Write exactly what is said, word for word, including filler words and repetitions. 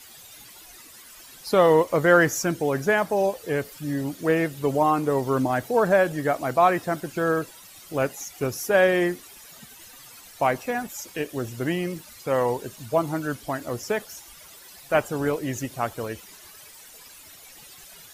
So a very simple example, if you wave the wand over my forehead, you got my body temperature. Let's just say, by chance, it was the mean, so it's one hundred point zero six. That's a real easy calculation.